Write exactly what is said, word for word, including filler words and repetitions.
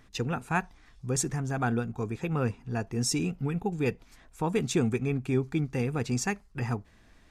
chống lạm phát, với sự tham gia bàn luận của vị khách mời là tiến sĩ Nguyễn Quốc Việt, Phó Viện trưởng Viện Nghiên cứu Kinh tế và Chính sách, Đại học